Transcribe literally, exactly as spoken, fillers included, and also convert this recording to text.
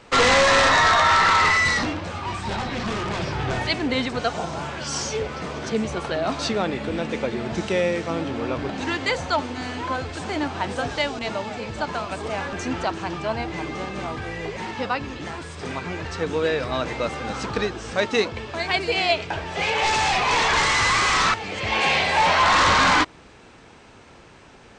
세븐데이즈보다 훨씬 재밌었어요. 시간이 끝날 때까지 어떻게 가는지 몰랐고 줄을 뗄 수 없는 그 끝에는 반전 때문에 너무 재밌었던 것 같아요. 진짜 반전의 반전이라고 대박입니다. 정말 한국 최고의 영화가 될 것 같습니다. 시크릿 파이팅! 파이팅! 파이팅!